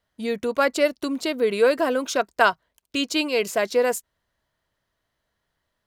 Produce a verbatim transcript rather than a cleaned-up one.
युट्युबाचेर तुमचे विडयोय घालूंक शकता टिचींग एड्साचेर आस